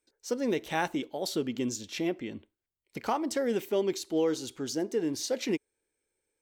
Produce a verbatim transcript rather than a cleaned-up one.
something that Kathy also begins to champion. The commentary the film explores is presented in such an